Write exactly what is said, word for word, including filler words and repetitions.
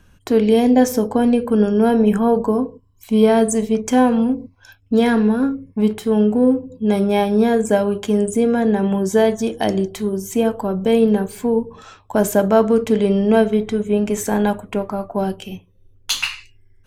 Tulienda sokoni kununua mihogo, viazi vitamu, nyama, vitunguu na nyanya za wiki nzima, na muuzaji alituuzia kwa bei nafuu kwa sababu tulinunua vitu vingi sana kutoka kwake.